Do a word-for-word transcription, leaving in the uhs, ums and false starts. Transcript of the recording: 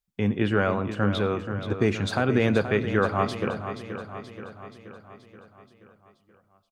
in Israel in terms of the patients? How do they end up at your hospital?